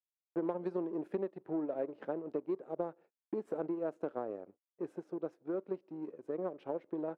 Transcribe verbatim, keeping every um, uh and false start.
wir machen wie so einen Infinity Pool eigentlich rein und der geht aber bis an die erste Reihe. Ist es so, dass wirklich die Sänger und Schauspieler